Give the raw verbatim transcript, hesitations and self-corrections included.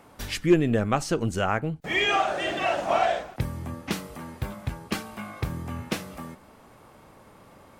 spüren in der Masse und sagen: Wir sind das Volk!